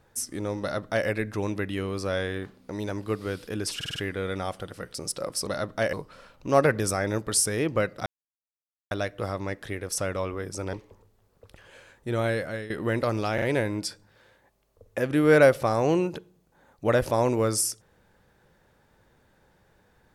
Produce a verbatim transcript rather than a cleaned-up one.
You know, I, I edit drone videos. I I mean, I'm good with Illustrator and After Effects and stuff. So I, I, I'm not a designer per se, but I, I like to have my creative side always. And, I, you know, I, I went online and everywhere I found, what I found was